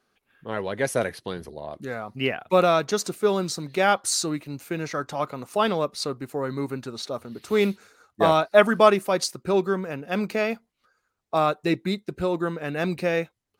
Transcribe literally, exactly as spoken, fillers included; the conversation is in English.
All right, well, I guess that explains a lot. Yeah. Yeah. But uh, just to fill in some gaps so we can finish our talk on the final episode before we move into the stuff in between, yeah. uh, everybody fights the Pilgrim and M K. Uh, they beat the Pilgrim and M K.